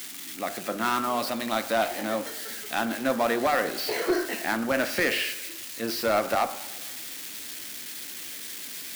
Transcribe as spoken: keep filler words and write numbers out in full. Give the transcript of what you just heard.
like a banana or something like that, you know, and nobody worries. And when a fish is served up,